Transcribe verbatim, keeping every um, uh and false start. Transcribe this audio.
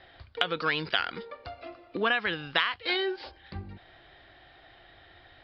of a green thumb. Whatever that is,